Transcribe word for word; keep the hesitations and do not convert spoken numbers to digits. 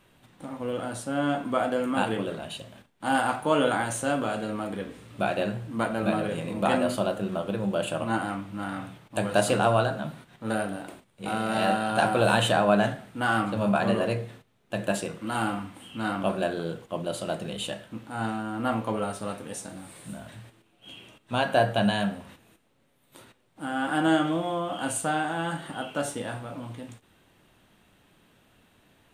Ta'kulul asa ba'dal maghrib. Akulul asya. Ah, akulul asa ba'dal maghrib. Ba'dal ba'dal maghrib. Yani ba'da salatil maghrib mubasyarah. Naam, naam. Taktasil awalan am? La, la. Uh, ta'kulul asya awalan. Naam. Thumma ba'da dzalik taktasil. Naam, naam. Qabla qabla salatil isya. Ah, naam qabla salatil isya. Naam. Mata tanamu? Uh, anamu as-sa'ah at-tasi'ah mungkin.